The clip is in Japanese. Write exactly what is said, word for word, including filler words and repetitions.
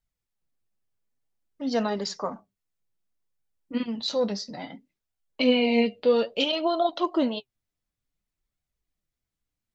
いいじゃないですか。うん、そうですね。えーっと、英語の特に